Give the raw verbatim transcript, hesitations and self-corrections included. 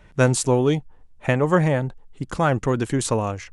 Then slowly, hand over hand, he climbed toward the fuselage.